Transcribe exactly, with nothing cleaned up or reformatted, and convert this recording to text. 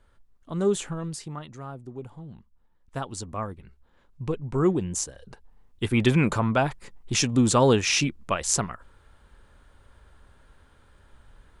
On those terms, he might drive the wood home. That was a bargain. But Bruin said, if he didn't come back, he should lose all his sheep by summer.